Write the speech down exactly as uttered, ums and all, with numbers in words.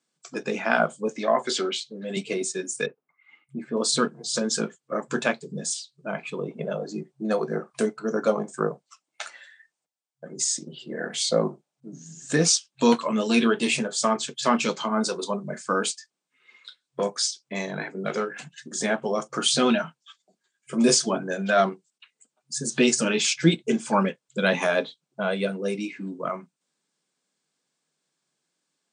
that they have with the officers in many cases, that you feel a certain sense of, of protectiveness, actually, you know, as you know what they're, they're, they're going through. Let me see here. So this book on the later edition of Sancho, Sancho Panza was one of my first books. And I have another example of Persona from this one. And um, this is based on a street informant that I had, a young lady who um,